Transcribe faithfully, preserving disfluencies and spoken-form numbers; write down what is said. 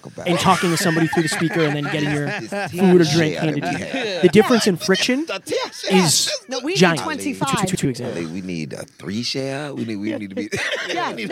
about. And talking to somebody through the speaker and then getting your food or drink handed to you. The difference in friction is no, we giant. Need twenty-five. Two, two, two examples. We need a three share. We need. We need to be. Yeah.